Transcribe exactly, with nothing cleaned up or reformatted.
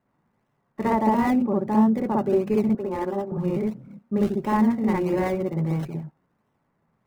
tratará el importante papel que desempeñaron las mujeres mexicanas en la Guerra de Independencia.